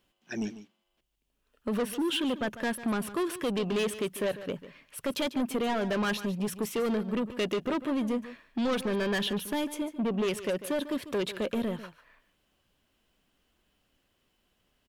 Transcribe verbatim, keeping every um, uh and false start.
Аминь. Вы слушали подкаст Московской Библейской Церкви. Скачать материалы домашних дискуссионных групп к этой проповеди можно на нашем сайте библейская церковь точка эр эф.